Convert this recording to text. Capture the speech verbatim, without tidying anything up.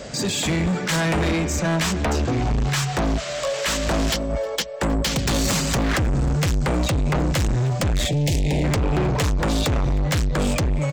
思绪还没暂停，那是你如果想